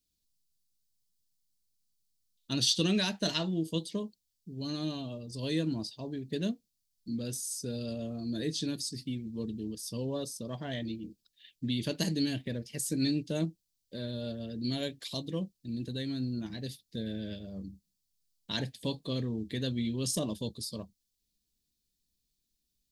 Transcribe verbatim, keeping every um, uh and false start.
انا الشطرنج قعدت العبه فتره وانا صغير مع اصحابي وكده، بس آه، ما لقيتش نفسي فيه برضه. بس هو الصراحه يعني بيفتح دماغك كده، بتحس ان انت آه، دماغك حاضره، ان انت دايما عارف ت- عارف تفكر وكده، بيوسع الافاق الصراحه.